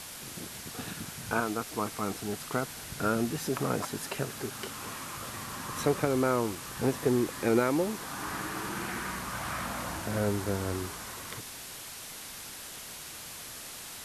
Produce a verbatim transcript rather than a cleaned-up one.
And that's my finds in its crap. And this is nice, it's Celtic. It's some kind of mound, and it's been enameled. And um,